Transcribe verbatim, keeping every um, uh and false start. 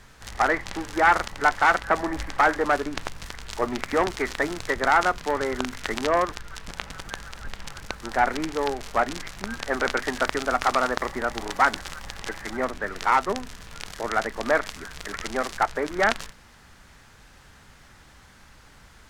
para estudiar la Carta Municipal de Madrid, comisión que está integrada por el señor Garrido Juaristi, en representación de la Cámara de Propiedad Urbana, el señor Delgado, por la de Comercio, el señor Capella,